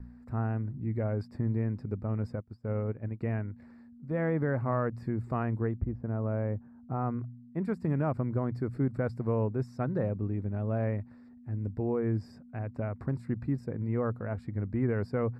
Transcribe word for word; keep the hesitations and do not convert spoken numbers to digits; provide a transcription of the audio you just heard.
time you guys tuned in to the bonus episode. And again, very, very hard to find great pizza in L A. Um, interesting enough, I'm going to a food festival this Sunday, I believe, in L A, and the boys at uh, Prince Street Pizza in New York are actually going to be there. So